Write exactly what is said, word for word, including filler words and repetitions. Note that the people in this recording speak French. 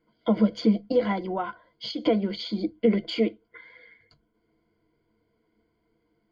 Envoie-t-il Hiraiwa Shikayoshi le tuer?